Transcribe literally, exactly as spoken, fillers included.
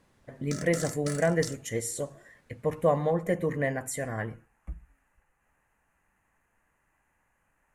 L'impresa fu un grande successo e portò a molte tournée nazionali.